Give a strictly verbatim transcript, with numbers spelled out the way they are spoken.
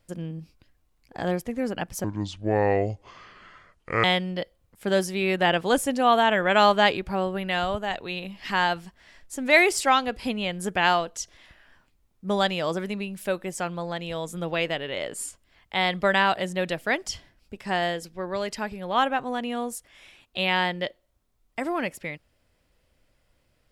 and I think there was an episode as well. And for those of you that have listened to all that or read all of that, you probably know that we have some very strong opinions about millennials, everything being focused on millennials and the way that it is. And burnout is no different, because we're really talking a lot about millennials, and everyone experiences.